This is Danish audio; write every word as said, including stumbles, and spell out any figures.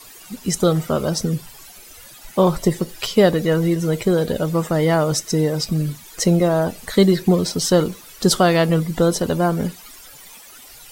I stedet for at være sådan, åh, oh, det er forkert, at jeg hele tiden er ked af det, og hvorfor er jeg også det, og sådan tænker kritisk mod sig selv. Det tror jeg gerne, jeg vil blive bedre til at lade være med.